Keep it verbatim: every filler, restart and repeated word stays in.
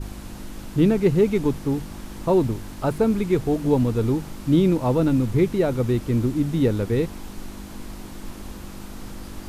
ನಿನಗೆ ಹೇಗೆ ಗೊತ್ತು? ಹೌದು, ಅಸೆಂಬ್ಲಿಗೆ ಹೋಗುವ ಮೊದಲು ನೀನು ಅವನನ್ನು ಭೇಟಿಯಾಗಬೇಕೆಂದು ಇದ್ದೀಯಲ್ಲವೇ?